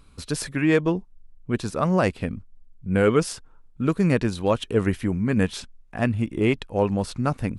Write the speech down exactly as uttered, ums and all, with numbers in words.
disagreeable, which is unlike him, nervous, looking at his watch every few minutes, and he ate almost nothing.